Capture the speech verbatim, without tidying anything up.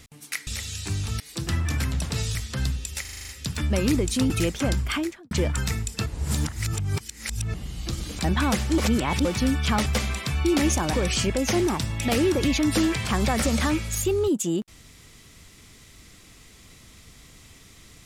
每日的军绝片开创者，环泡一米牙国军超，一枚小过十杯酸奶，每日的益生菌肠道健康新秘籍。